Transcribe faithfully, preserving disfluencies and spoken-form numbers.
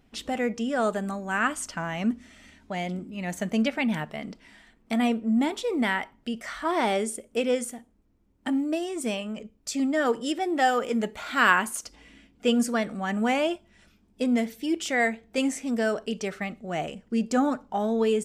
much better deal than the last time when, you know, something different happened. And I mention that because it is amazing to know, even though in the past things went one way, in the future things can go a different way. We don't always